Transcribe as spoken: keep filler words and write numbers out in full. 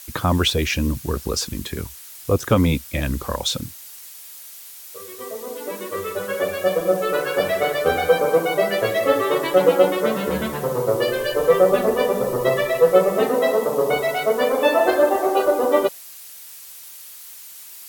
a conversation worth listening to. Let's go meet Ann Carlson.